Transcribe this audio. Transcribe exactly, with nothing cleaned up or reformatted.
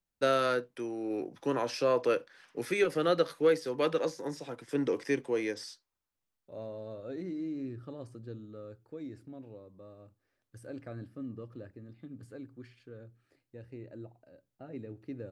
وبتكون على الشاطئ، وفيه فنادق كويسة، وبقدر أصلا أنصحك بفندق كثير كويس. آه إي إي خلاص أجل، آه، كويس مرة. ب... بسألك عن الفندق، لكن الحين بسألك وش، آه، يا أخي العائلة وكذا